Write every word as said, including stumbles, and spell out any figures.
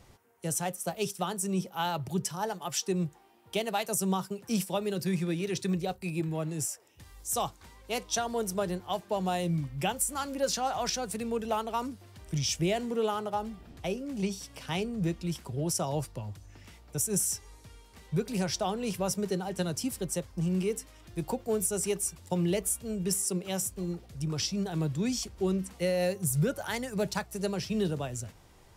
Ihr seid da echt wahnsinnig äh, brutal am Abstimmen. Gerne weiter so machen. Ich freue mich natürlich über jede Stimme, die abgegeben worden ist. So, jetzt schauen wir uns mal den Aufbau mal im Ganzen an, wie das ausschaut für den modularen RAM. Für die schweren modularen RAM. Eigentlich kein wirklich großer Aufbau. Das ist wirklich erstaunlich, was mit den Alternativrezepten hingeht. Wir gucken uns das jetzt vom letzten bis zum ersten die Maschinen einmal durch und äh, es wird eine übertaktete Maschine dabei sein.